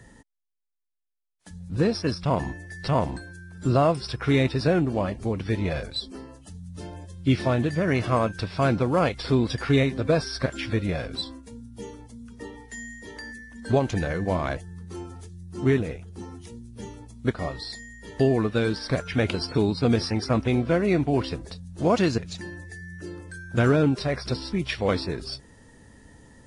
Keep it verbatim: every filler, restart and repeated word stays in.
This is Tom. Tom loves to create his own whiteboard videos. He finds it very hard to find the right tool to create the best sketch videos. Want to know why? Really? Because all of those Sketchmakers tools are missing something very important. What is it? Their own text-to-speech voices.